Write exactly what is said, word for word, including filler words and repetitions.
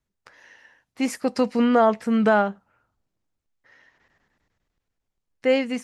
Disko topunun altında. Dev